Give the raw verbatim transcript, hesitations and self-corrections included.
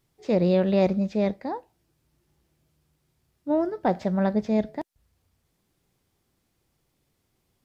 ചെറിയ ഉള്ളി അരിഞ്ഞ് ചേർക്കാം. മൂന്ന് പച്ചമുളക് ചേർക്കാം.